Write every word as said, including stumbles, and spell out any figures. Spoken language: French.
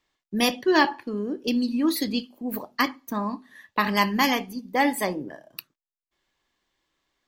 Mais peu à peu, Emilio se découvre atteint par la maladie d'Alzheimer.